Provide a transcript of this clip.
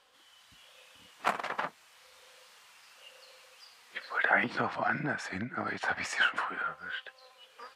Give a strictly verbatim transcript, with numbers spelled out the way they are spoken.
Ich wollte eigentlich noch woanders hin, aber jetzt habe ich sie schon früher erwischt.